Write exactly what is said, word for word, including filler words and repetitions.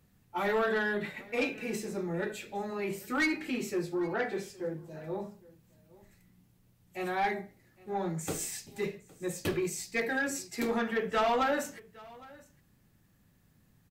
I ordered eight pieces of merch. Only three pieces were registered, though. And I won sti- Mister B stickers, two hundred dollars.